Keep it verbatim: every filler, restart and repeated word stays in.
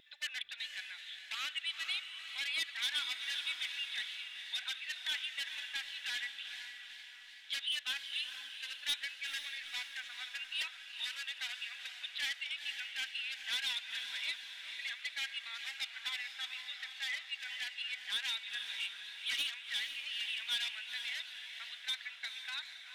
को नष्ट नहीं करना, बांध भी बने और एक धारा अविरल भी मिलनी चाहिए और अविरलता ही निर्मलता की गारंटी है। जब ये बात हुई तो उत्तराखंड के लोगों ने इस बात का समर्थन किया और उन्होंने कहा कि हम लोग खुद चाहते हैं कि गंगा की एक धारा अविरल बहे, इसलिए हमने कहा कि बांधों का प्रकार ऐसा भी हो सकता है कि गंगा की एक धारा अविरल बहे। यही हम चाहेंगे, यही हमारा मंतव्य है। हम उत्तराखंड का विकास